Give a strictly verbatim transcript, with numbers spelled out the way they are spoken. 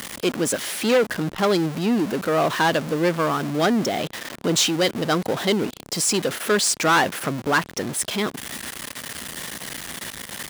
It was a fierce, compelling view the girl had of the river on one day when she went with Uncle Henry to see the first drive from Blackton's camp.